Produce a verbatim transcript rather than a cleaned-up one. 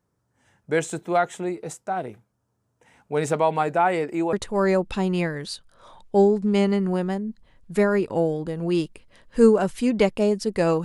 versus to actually study. When it's about my diet, it was territorial pioneers, old men and women, very old and weak, who a few decades ago